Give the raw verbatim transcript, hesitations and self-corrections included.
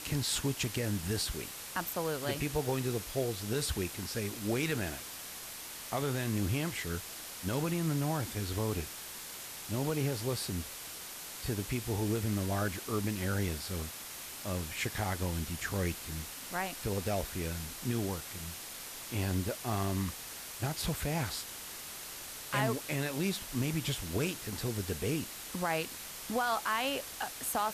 can switch again this week. Absolutely. The people going to the polls this week can say, wait a minute. Other than New Hampshire, nobody in the north has voted. Nobody has listened to the people who live in the large urban areas of, of Chicago and Detroit and right. Philadelphia and Newark. And, and um, not so fast. And, I, and at least maybe just wait until the debate. Right. Well, I uh, saw